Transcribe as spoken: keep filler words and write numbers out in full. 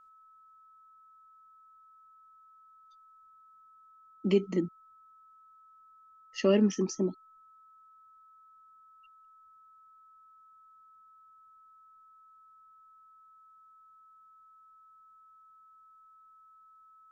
جدا. شاورما سمسمة.